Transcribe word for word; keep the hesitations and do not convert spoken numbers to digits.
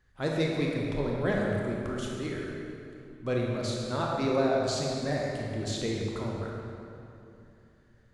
I think we can pull him round if we persevere, but he must not be allowed to sink back into a state of coma.